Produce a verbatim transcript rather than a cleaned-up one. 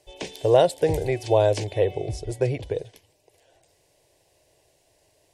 The last thing that needs wires and cables is the heat bed.